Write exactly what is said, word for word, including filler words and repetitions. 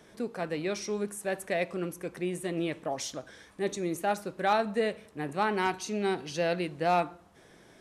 Tu kada još uvek svetska ekonomska kriza nije prošla. Znači, Ministarstvo pravde na dva načina želi da